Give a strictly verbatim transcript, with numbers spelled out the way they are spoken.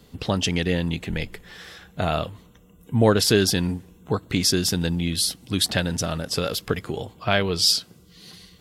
plunging it in. You can make uh, mortises in work pieces and then use loose tenons on it. So that was pretty cool. I was